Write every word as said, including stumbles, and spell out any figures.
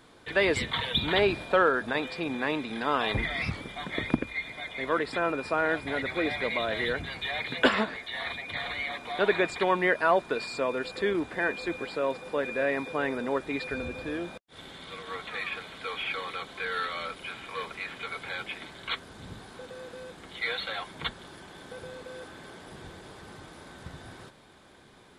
Today is May third, nineteen ninety-nine. They've already sounded the sirens and had the police go by here. Another good storm near Alpheus, so there's two parent supercells to play today. I'm playing the northeastern of the two. Little rotation still showing up there, uh, just a little east of Apache. Q S L.